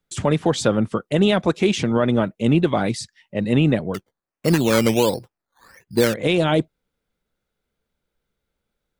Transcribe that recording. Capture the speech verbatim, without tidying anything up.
twenty-four seven for any application running on any device and any network anywhere in the world. Their A I